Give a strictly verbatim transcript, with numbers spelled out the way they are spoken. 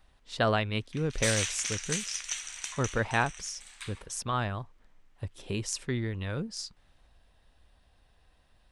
Shall I make you a pair of slippers? Or perhaps, with a smile, a case for your nose?